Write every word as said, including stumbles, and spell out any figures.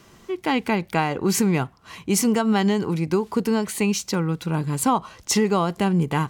깔깔깔 웃으며 이 순간만은 우리도 고등학생 시절로 돌아가서 즐거웠답니다.